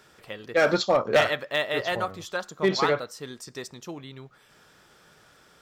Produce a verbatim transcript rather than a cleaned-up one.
kalde det. Ja, det tror jeg. Ja, er, er, er, er nok de største konkurrenter til, til Destiny to lige nu.